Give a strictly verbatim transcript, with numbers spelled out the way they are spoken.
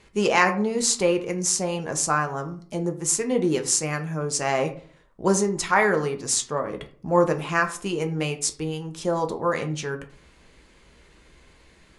The Agnew State Insane Asylum in the vicinity of San Jose was entirely destroyed, more than half the inmates being killed or injured.